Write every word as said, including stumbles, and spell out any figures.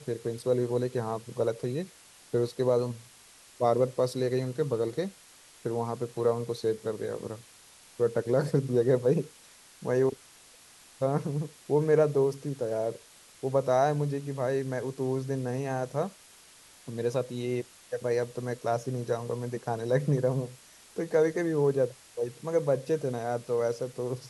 फिर प्रिंसिपल भी बोले कि हाँ गलत है ये। फिर उसके बाद हम बार बार पास ले गई उनके बगल के, फिर वहां पे पूरा उनको सेव कर दिया, पूरा पूरा टकला कर दिया गया भाई। भाई वो, हाँ, वो मेरा दोस्त ही था यार। वो बताया मुझे कि भाई मैं वो तो उस दिन नहीं आया था, मेरे साथ ये है भाई, अब तो मैं क्लास ही नहीं जाऊंगा, मैं दिखाने लायक नहीं रहूंगा। तो कभी कभी हो जाता है भाई, मगर बच्चे थे ना यार, तो ऐसा तो